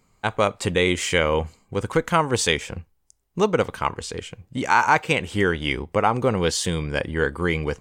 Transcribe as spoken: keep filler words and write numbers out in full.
wrap up today's show with a quick conversation. A little bit of a conversation. I, I can't hear you, but I'm going to assume that you're agreeing with